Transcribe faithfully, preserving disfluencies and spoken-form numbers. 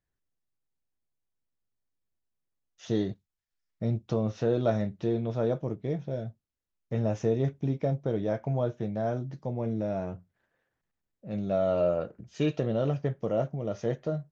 Sí, entonces la gente no sabía por qué, o sea, en la serie explican, pero ya como al final, como en la, en la, sí, terminaron las temporadas como la sexta,